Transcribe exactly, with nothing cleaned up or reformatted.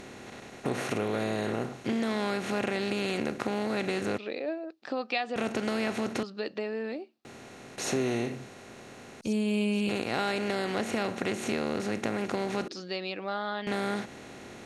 Uf, re bueno. No, y fue re lindo, como ver eso, re... Como que hace rato no veía fotos de bebé. Sí. Y, ay, no, demasiado precioso. Y también como fotos de mi hermana.